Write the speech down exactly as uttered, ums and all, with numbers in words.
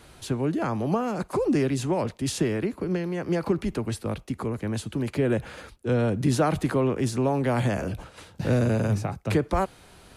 se vogliamo, ma con dei risvolti seri. Mi, mi, mi ha colpito questo articolo che hai messo tu, Michele, uh, This article is long as hell, uh, esatto. che parla